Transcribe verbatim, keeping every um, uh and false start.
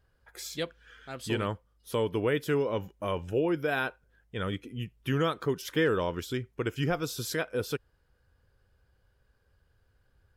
Yep, absolutely. You know, so the way to av- avoid that, you know, you, you do not coach scared, obviously, but if you have a, a